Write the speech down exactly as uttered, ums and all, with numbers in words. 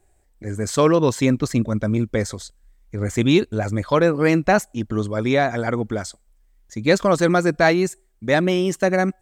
desde solo doscientos cincuenta mil pesos y recibir las mejores rentas y plusvalía a largo plazo. Si quieres conocer más detalles, ve a mi Instagram